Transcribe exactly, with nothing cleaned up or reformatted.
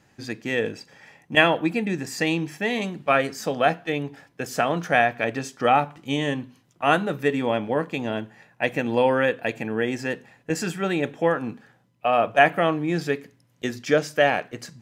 music is. Now we can do the same thing by selecting the soundtrack I just dropped in on the video I'm working on. I can lower it, I can raise it. This is really important. Uh, background music is just that. It's